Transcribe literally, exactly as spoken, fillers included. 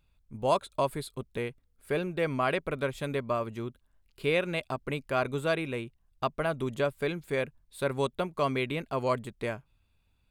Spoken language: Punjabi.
ਬਾਕਸ ਆਫਿਸ ਉੱਤੇ ਫਿਲਮ ਦੇ ਮਾੜੇ ਪ੍ਰਦਰਸ਼ਨ ਦੇ ਬਾਵਜੂਦ, ਖੇਰ ਨੇ ਆਪਣੀ ਕਾਰਗੁਜ਼ਾਰੀ ਲਈ ਆਪਣਾ ਦੂਜਾ ਫਿਲਮਫੇਅਰ ਸਰਵੋਤਮ ਕਾਮੇਡੀਅਨ ਅਵਾਰਡ ਜਿੱਤਿਆ।